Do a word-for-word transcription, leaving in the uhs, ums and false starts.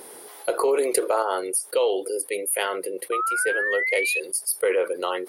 According to Barnes, gold has been found in twenty-seven locations spread over nine